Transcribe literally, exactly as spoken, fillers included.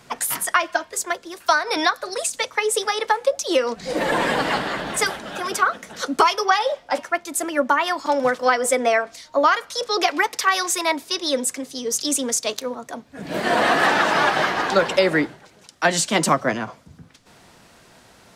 I thought this might be a fun and not the least bit crazy way to bump into you. So, can we talk? By the way, I corrected some of your bio homework while I was in there. A lot of people get reptiles and amphibians confused. Easy mistake, you're welcome. Look, Avery, I just can't talk right now.